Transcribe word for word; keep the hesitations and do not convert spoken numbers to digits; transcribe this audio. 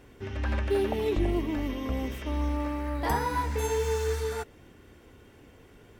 一如风。